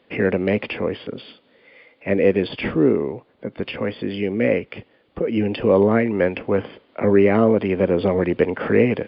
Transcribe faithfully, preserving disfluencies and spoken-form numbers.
here to make choices. And it is true that the choices you make put you into alignment with a reality that has already been created.